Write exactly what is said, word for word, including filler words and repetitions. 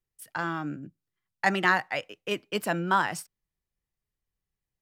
Um, I mean, I I it it's a must.